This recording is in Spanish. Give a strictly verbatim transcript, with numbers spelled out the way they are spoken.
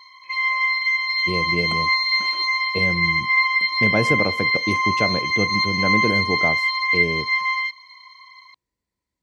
Bien, bien, bien. Em, Me parece perfecto. Y escúchame, tu, tu entrenamiento lo enfocás. eh,